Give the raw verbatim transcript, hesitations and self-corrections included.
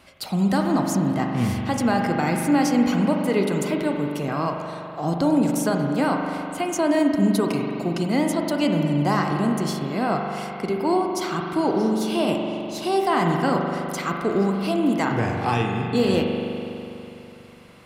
정답은 없습니다. 음. 하지만 그 말씀하신 방법들을 좀 살펴볼게요. 어동육서는요, 생선은 동쪽에, 고기는 서쪽에 놓는다, 이런 뜻이에요. 그리고 자포우해, 해가 아니고 자포우해입니다. 네, 아이. 예, 예.